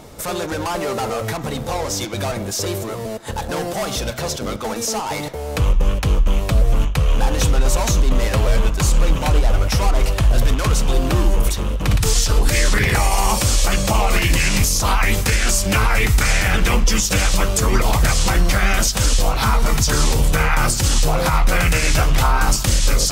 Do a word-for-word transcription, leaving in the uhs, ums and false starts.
Friendly reminder about our company policy regarding the safe room. At no point should a customer go inside. Management has also been made aware that the spring body animatronic has been noticeably moved. So here we are, I'm bodying inside this knife, and don't you step for too long at my cash. What happened too fast? What happened in the past?